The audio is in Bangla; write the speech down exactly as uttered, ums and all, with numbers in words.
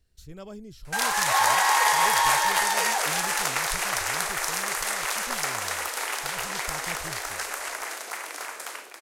সেনাবাহিনী সমালোচনা করে তাদের জাতীয়তাবাদী অনুভূতি না থাকা ভারতের সমালোচনা কিছুই বলে না, তারা শুধু টাকা খুঁজছে।